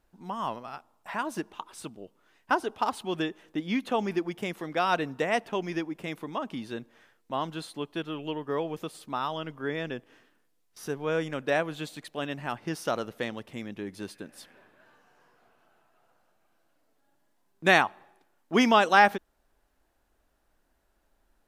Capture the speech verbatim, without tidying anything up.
Mom, I, how is it possible? How is it possible that, that you told me that we came from God and Dad told me that we came from monkeys? And Mom just looked at the little girl with a smile and a grin and said, well, you know, Dad was just explaining how his side of the family came into existence. Now, we might laugh at